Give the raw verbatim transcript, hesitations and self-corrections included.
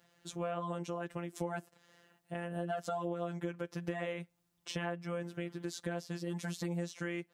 as well on July twenty-fourth. And, and that's all well and good, but today Chad joins me to discuss his interesting history